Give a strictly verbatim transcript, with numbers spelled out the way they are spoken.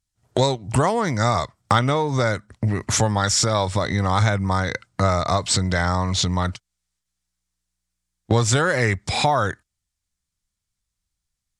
Well, growing up, I know that for myself, you know, I had my uh, ups and downs and my. Was there a part